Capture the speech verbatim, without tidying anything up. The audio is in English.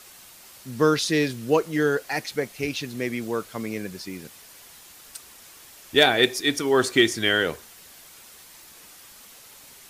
versus what your expectations maybe were coming into the season? Yeah, it's it's a worst case scenario.